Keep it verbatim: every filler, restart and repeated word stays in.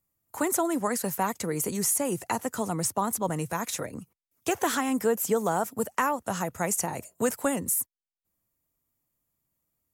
Quince only works with factories that use safe, ethical, and responsible manufacturing. Get the high-end goods you'll love without the high price tag with Quince.